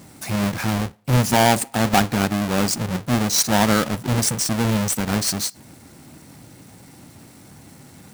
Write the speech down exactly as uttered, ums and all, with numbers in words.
and how involved al-Baghdadi was in the brutal slaughter of innocent civilians that ISIS